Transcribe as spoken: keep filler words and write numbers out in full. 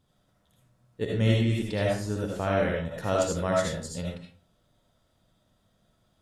It may be the gases of the fire that caused the Martians, Incorporated